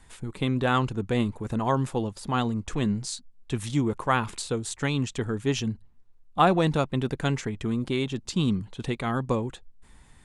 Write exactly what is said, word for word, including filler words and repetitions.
who came down to the bank with an armful of smiling twins to view a craft so strange to her vision, I went up into the country to engage a team to take our boat